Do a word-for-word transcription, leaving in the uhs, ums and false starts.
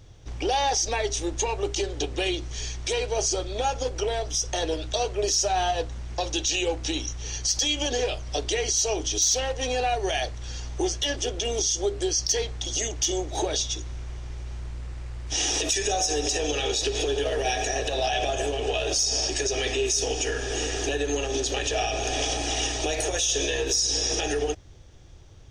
Last night's Republican debate gave us another glimpse at an ugly side of the G O P. Stephen Hill, a gay soldier serving in Iraq, was introduced with this taped YouTube question. In two thousand ten, when I was deployed to Iraq, I had to lie about who I was because I'm a gay soldier, and I didn't want to lose my job. My question is, under one